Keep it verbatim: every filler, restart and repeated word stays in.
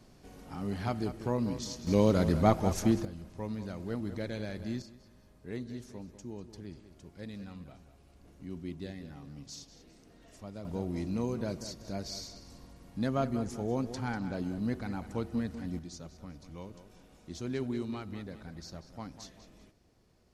And we have the promise, Lord, at the back of it, and you promise that when we gather like this, ranges from two or three to any number, you'll be there in our midst. Father God, we know that that's never been for one time that you make an appointment and you disappoint, Lord. It's only we human beings that can disappoint.